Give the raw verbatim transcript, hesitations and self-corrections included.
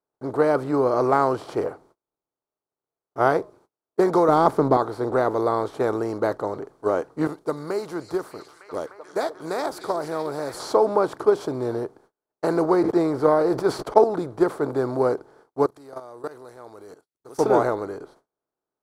and grab you a, a lounge chair. All right? Then go to Offenbach's and grab a lounge chair and lean back on it. Right. You've, the major difference. Right. That NASCAR helmet has so much cushion in it, and the way things are, it's just totally different than what, what the uh, regular helmet is, the football helmet is.